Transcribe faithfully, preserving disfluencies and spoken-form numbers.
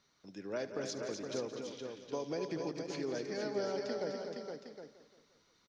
I'm the right person for the job. But many people feel like, yeah, well, I think I, I think I, think I.